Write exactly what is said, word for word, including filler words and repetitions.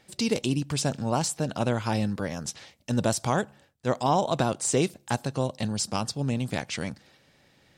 fifty to eighty percent less than other high-end brands. And the best part? They're all about safe, ethical, and responsible manufacturing.